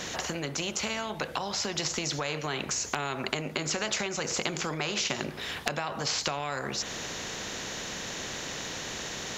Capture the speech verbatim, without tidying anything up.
in the detail, but also just these wavelengths. Um, and, and so that translates to information about the stars.